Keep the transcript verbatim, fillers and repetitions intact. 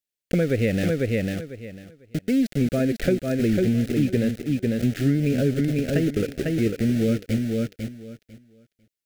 Come over here now, over here now, over here now. He seized me by the coat sleeve in his eagerness, eagerness, and drew me over to the table at the table, working, working, working, working.